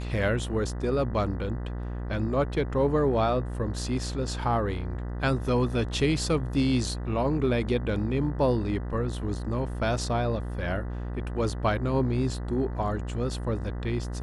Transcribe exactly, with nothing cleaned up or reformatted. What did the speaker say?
hares were still abundant, and not yet overwild from ceaseless harrying, and though the chase of these long-legged and nimble leapers was no facile affair, it was by no means too arduous for the tastes